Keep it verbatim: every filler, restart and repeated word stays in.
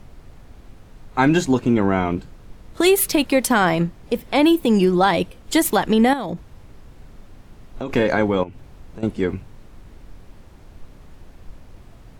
I'm just looking around. Please take your time. If anything you like, just let me know. Okay, I will. Thank you.